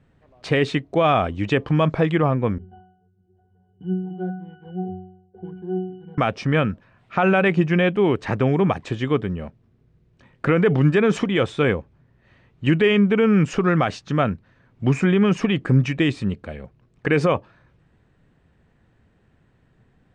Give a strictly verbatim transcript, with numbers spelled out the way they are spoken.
채식과 유제품만 팔기로 한 겁니다. 맞추면 할랄의 기준에도 자동으로 맞춰지거든요. 그런데 문제는 술이었어요. 유대인들은 술을 마시지만 무슬림은 술이 금지돼 있으니까요. 그래서